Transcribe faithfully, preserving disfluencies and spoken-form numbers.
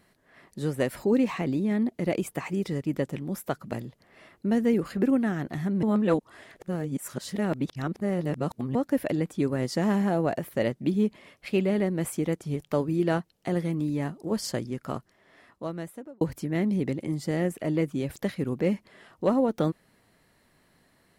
جوزيف خوري حاليا رئيس تحرير جريدة المستقبل. ماذا يخبرنا عن أهم وملو المواقف التي واجهها وأثرت به خلال مسيرته الطويلة الغنية والشيقة، وما سبب اهتمامه بالإنجاز الذي يفتخر به وهو تنظيم